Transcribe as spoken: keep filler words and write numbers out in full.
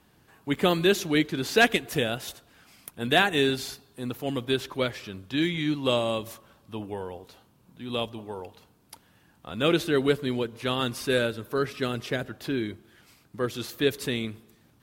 We come this week to the second test, and that is in the form of this question: do you love the world? Do you love the world? Uh, notice there with me what John says in First John chapter two, verses fifteen